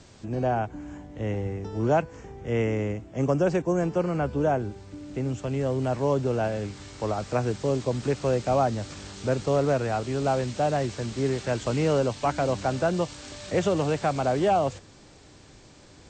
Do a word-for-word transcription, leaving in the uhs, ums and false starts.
De manera eh, vulgar, eh, encontrarse con un entorno natural, tiene un sonido de un arroyo la, el, por atrás de todo el complejo de cabañas, ver todo el verde, abrir la ventana y sentir o sea, el sonido de los pájaros cantando, eso los deja maravillados.